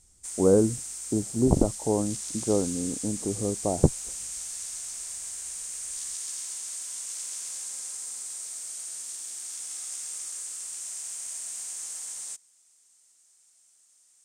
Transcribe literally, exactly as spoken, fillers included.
Well, it's Lisa Korn's journey into her past.